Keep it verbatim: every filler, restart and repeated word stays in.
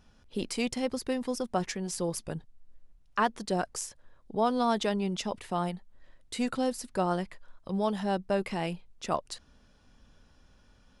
Heat two tablespoonfuls of butter in a saucepan. Add the ducks, one large onion chopped fine, two cloves of garlic and one herb bouquet chopped.